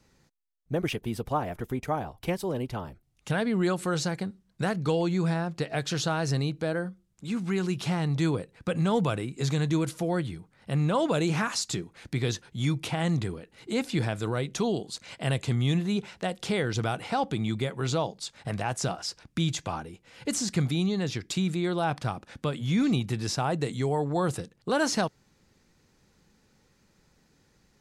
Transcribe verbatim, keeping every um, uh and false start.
Membership fees apply after free trial. Cancel anytime. Can I be real for a second? That goal you have to exercise and eat better, you really can do it. But nobody is going to do it for you. And nobody has to, because you can do it if you have the right tools and a community that cares about helping you get results. And that's us, Beachbody. It's as convenient as your T V or laptop, but you need to decide that you're worth it. Let us help.